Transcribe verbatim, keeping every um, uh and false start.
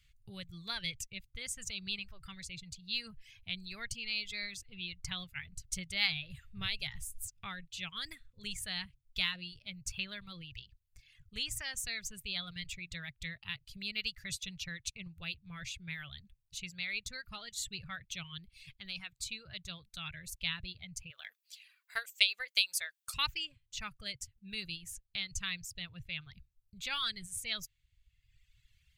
would love it if this is a meaningful conversation to you and your teenagers, if you'd tell a friend. Today, my guests are John, Lisa, Gabby, and Taylor Malidi. Lisa serves as the elementary director at Community Christian Church in White Marsh, Maryland. She's married to her college sweetheart, John, and they have two adult daughters, Gabby and Taylor. Her favorite things are coffee, chocolate, movies, and time spent with family. John is a sales